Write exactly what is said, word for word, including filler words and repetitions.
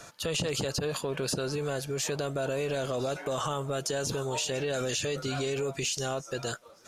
چون شرکت‌های خودروسازی مجبور شدن برای رقابت با هم و جذب مشتری روش‌های دیگه‌ای رو پیشنهاد بدن.